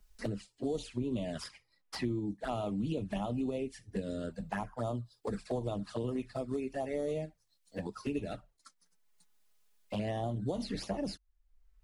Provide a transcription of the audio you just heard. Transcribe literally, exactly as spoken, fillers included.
going to force REMASK to uh, reevaluate the, the background or the foreground color recovery of that area, and it will clean it up. And once you're satisfied,